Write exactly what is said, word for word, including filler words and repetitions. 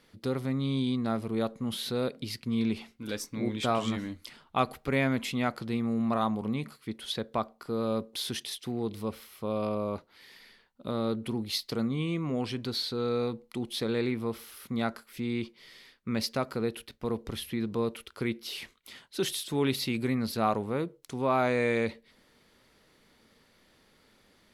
дървени и най-вероятно са изгнили. Лесно унищожими. Ако приемем, че някъде има мраморни, каквито все пак а, съществуват в а, а, други страни, може да са оцелели в някакви места, където те първо предстои да бъдат открити. Съществували са игри на зарове. Това е